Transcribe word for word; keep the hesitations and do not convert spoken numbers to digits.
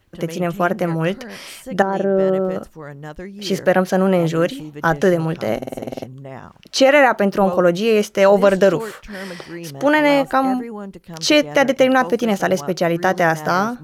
te ținem foarte mult, dar și sperăm să nu ne înjuri atât de multe. Cererea pentru oncologie este over the roof. Spune-ne cam ce te-a determinat pe tine să alegi specialitatea asta